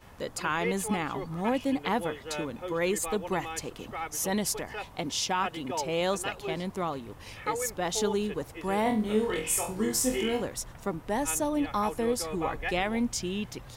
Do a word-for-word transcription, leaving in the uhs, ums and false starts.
The time is now, more than ever, to embrace the breathtaking, sinister, and shocking tales that can enthrall you, especially with brand new exclusive thrillers from best-selling authors who are guaranteed to